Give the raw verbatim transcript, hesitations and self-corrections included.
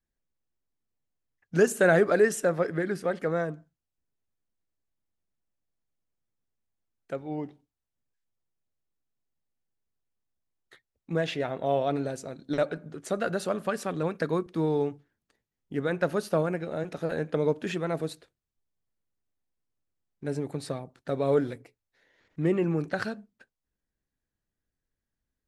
لسه انا هيبقى لسه ف- باقي له سؤال كمان. طب قول. ماشي يا عم، اه انا اللي هسأل. لو تصدق ده سؤال فيصل، لو انت جاوبته يبقى انت فزت، او انا ج... انت خ... انت ما جاوبتوش يبقى انا فزت. لازم يكون صعب. طب اقول لك، مين المنتخب